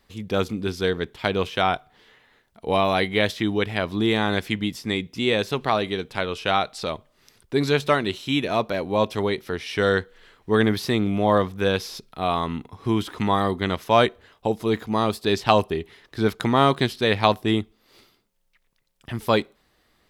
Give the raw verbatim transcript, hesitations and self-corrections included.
He doesn't deserve a title shot. Well, I guess you would have Leon if he beats Nate Diaz. He'll probably get a title shot. So things are starting to heat up at welterweight for sure. We're going to be seeing more of this. Um, who's Kamaru going to fight? Hopefully Kamaru stays healthy. Because if Kamaru can stay healthy and fight